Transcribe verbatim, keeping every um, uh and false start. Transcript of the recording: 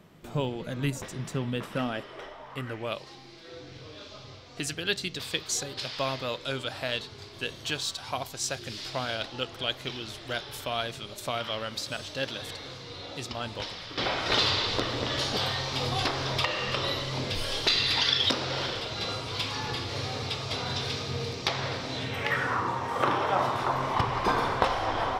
pull at least until mid-thigh in the world. His ability to fixate a barbell overhead that just half a second prior looked like it was rep five of a five R M snatch deadlift is mind-boggling.